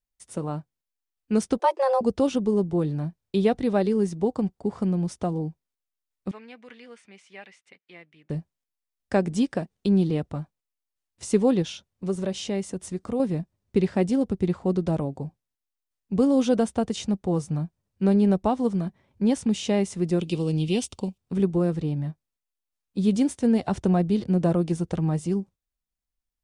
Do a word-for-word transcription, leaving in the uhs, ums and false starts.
Сцела. Наступать на ногу тоже было больно, и я привалилась боком к кухонному столу. Во мне бурлила смесь ярости и обиды. Как дико и нелепо. Всего лишь, возвращаясь от свекрови, переходила по переходу дорогу. Было уже достаточно поздно, но Нина Павловна, не смущаясь, выдергивала невестку в любое время. Единственный автомобиль на дороге затормозил.